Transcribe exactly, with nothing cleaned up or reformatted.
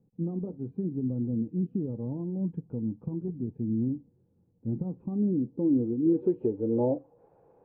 number the same man each year long to come conquer the thing then that's how many don't you need to get no